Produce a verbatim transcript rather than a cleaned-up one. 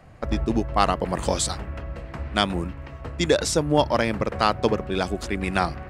di tubuh para pemerkosa. Namun, tidak semua orang yang bertato berperilaku kriminal.